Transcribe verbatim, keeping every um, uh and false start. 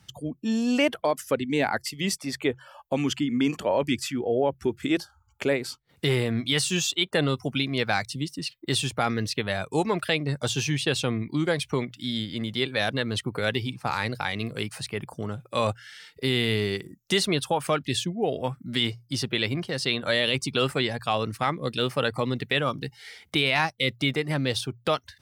skrue lidt op for de mere aktivistiske og måske mindre objektive over på P et, Claes? Øhm, jeg synes ikke, der er noget problem i at være aktivistisk. Jeg synes bare, man skal være åben omkring det, og så synes jeg som udgangspunkt i en ideel verden, at man skulle gøre det helt for egen regning og ikke for skattekroner. Og øh, det, som jeg tror, folk bliver sure over ved Isabella Hindkjær-sagen, og jeg er rigtig glad for, at jeg har gravet den frem, og glad for, at der er kommet en debat om det, det er, at det er den her mastodont,